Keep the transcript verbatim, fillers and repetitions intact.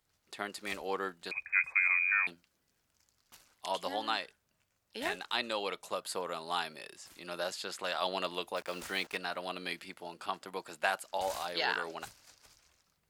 turned to me and ordered just all the whole night. Yeah. And I know what a club soda and lime is. You know, that's just like, I want to look like I'm drinking. I don't want to make people uncomfortable because that's all I yeah. order when I...